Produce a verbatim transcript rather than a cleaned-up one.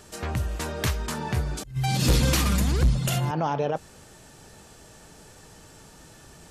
Ano, ada